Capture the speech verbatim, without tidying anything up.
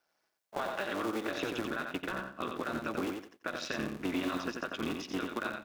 Quant a la ubicació geogràfica, el quaranta-vuit per cent vivien als Estats Units i el quaranta